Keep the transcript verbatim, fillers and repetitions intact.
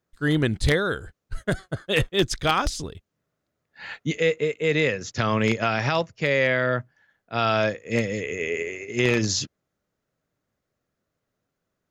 scream in terror. It's costly. It, it, it is, Tony. Uh, healthcare uh, is